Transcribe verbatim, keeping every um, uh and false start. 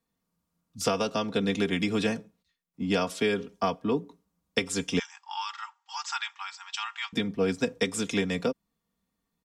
ज़्यादा काम करने के लिए रेडी हो जाएं या फिर आप लोग एग्जिट ले लें। और बहुत सारे एम्प्लॉयज़ हैं, मेजॉरिटी ऑफ द एम्प्लॉयज़ ने एग्जिट लेने का